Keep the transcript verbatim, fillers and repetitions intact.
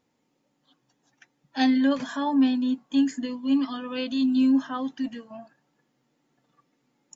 And look how many things the wind already knew how to do.